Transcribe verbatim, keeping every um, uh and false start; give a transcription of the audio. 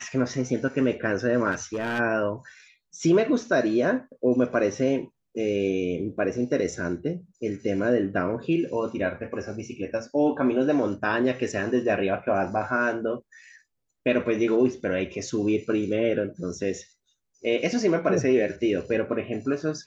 es que no sé, siento que me canso demasiado. Sí me gustaría, o me parece, eh, me parece interesante el tema del downhill o tirarte por esas bicicletas o caminos de montaña que sean desde arriba que vas bajando, pero pues digo, uy, pero hay que subir primero, entonces, eh, eso sí me parece divertido, pero por ejemplo, esos